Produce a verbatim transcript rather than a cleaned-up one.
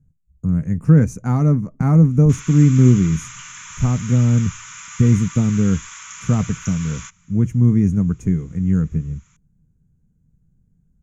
All right, and Chris, out of out of those three movies, Top Gun, Days of Thunder, Tropic Thunder, which movie is number two in your opinion?